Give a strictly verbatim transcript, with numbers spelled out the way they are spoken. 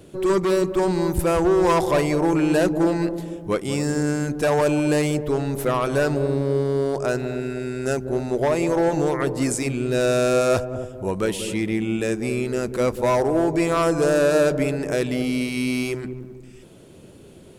تبتم فهو خير لكم وإن توليتم فاعلموا أنكم غير معجز الله وبشر الذين كفروا بعذاب أليم.